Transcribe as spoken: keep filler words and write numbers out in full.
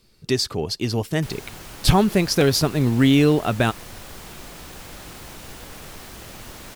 discourse is authentic. Tom thinks there is something real about